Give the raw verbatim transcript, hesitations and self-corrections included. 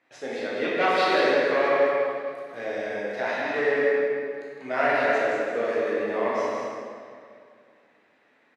نمی‌شم. یه بخشی از این کار تحلیل مرکز از ظاهر بیناست